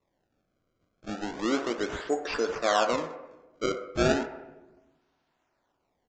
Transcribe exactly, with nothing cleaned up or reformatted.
Die Besuche des Fuchses haben